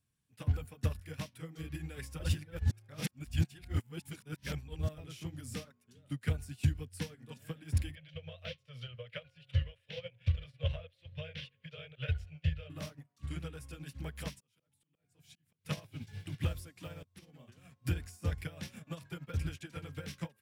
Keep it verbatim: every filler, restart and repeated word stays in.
Hab den Verdacht gehabt, hör mir die nächste und alles schon gesagt. Du kannst dich überzeugen, doch verlierst gegen die Nummer eins der Silber. Kannst dich drüber freuen, denn es ist nur halb so peinlich wie deine letzten Niederlagen. Du hinterlässt ja nicht mal Kratzer, schreibst du Lines auf schiefe Tafeln. Du bleibst ein kleiner Turmer, Dicksacker. Nach dem Battle steht deine Weltkopf.